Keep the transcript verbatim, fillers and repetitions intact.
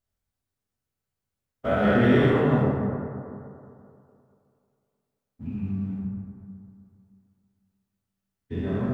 Bạn thấy lý đúng không? Ừ. Thì nó